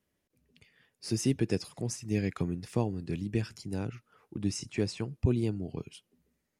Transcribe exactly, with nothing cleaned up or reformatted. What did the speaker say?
Ceci peut être considéré comme une forme de libertinage ou de situation polyamoureuse.